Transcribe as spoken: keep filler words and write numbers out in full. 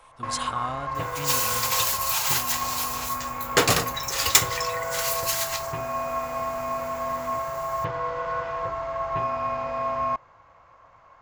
There was hardly anyone.